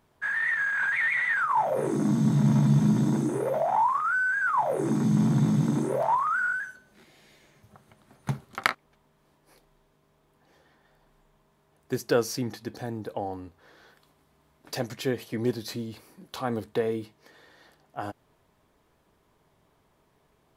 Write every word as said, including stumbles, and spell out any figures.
This does seem to depend on temperature, humidity, time of day. Uh,